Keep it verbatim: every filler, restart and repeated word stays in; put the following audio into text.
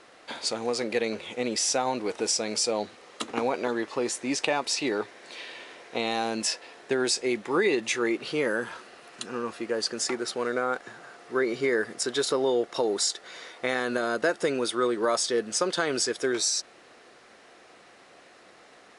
so I wasn't getting any sound with this thing, so I went and I replaced these caps here, and there's a bridge right here. I don't know if you guys can see this one or not. Right here, it's a, just a little post, and uh, that thing was really rusted, and sometimes if there's